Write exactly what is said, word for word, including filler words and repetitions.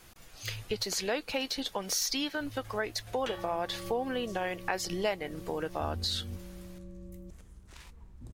It is located on Stephen the Great Boulevard, formerly known as Lenin Boulevard.